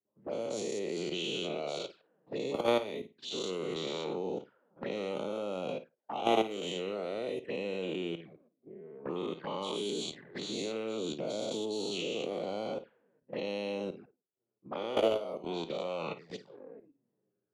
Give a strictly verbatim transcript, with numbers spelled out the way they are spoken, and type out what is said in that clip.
I like to know that I like it. Because you know that and my